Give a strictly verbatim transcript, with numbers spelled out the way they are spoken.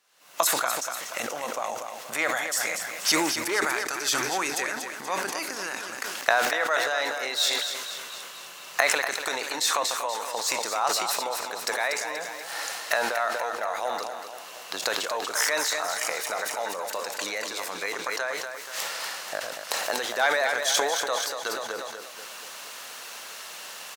advocaat en onderbouw weerbaarheidstraining. Jeroen, weerbaarheid, dat is een mooie term. Wat betekent het eigenlijk? Ja, weerbaar zijn is eigenlijk het kunnen inschatten van, van situaties, van mogelijke dreigingen en daar ook naar handelen. Dus dat je ook een grens aangeeft naar een ander, of dat een cliënt is of een wederpartij. Uh, en dat je daarmee eigenlijk zorgt dat de, de